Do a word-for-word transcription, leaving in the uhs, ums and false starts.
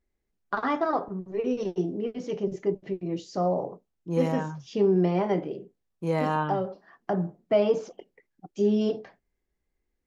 I don't read. Music is good for your soul. Yeah. This is humanity. Yeah. A, a basic, deep